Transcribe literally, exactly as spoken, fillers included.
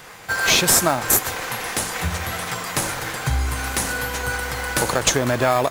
šestnáct. Pokračujeme dál.